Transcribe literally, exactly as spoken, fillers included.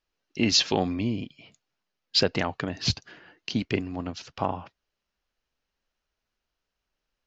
"Is for me," said the alchemist, keeping one of the parts.